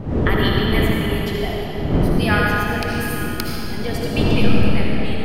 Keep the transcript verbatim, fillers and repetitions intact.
and eating as a D H L. So the answer is going to be C. And just to be clear,